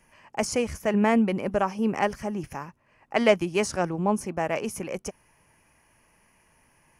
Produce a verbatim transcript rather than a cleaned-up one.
الشيخ سلمان بن إبراهيم آل خليفة الذي يشغل منصب رئيس الاتحاد